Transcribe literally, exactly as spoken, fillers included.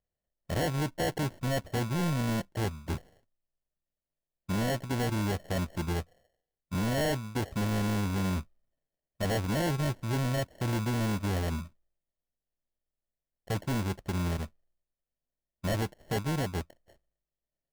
Результаты с необходимыми отдых. Нет, говорю я сам себе, не отдых мне нужен, а возможность заниматься любым делом. Каким же, к примеру? Может, в саду работать?